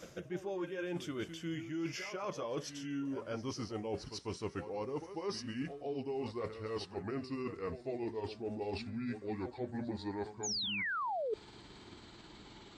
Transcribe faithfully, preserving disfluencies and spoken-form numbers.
And before we get into it, two huge shout-outs to, and this is in no specific order, firstly, all those that has commented and followed us from last week, all your compliments that have come through.